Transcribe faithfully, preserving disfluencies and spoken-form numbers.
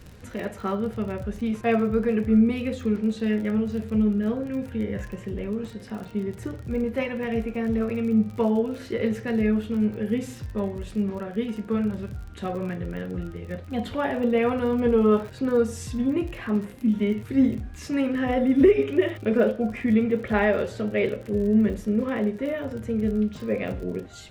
treogtredive for at være præcis. Og jeg var begyndt at blive mega sulten, så jeg var nødt til at få noget mad nu, fordi jeg skal til lave det, så det tager også lige lidt tid. Men i dag der vil jeg rigtig gerne lave en af mine bowls. Jeg elsker at lave sådan nogle risbowls, hvor der er ris i bunden, og så topper man det med alt muligt lækkert. Jeg tror, jeg vil lave noget med noget, sådan noget svinekamfilet, fordi sådan en har jeg lige liggende. Man kan også bruge kylling, det plejer jeg også som regel at bruge, men sådan, nu har jeg lige det her, og så tænkte jeg, så vil jeg gerne bruge det.